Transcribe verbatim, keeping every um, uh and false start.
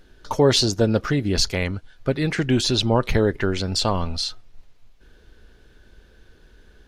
courses than the previous game, but introduces more characters and songs.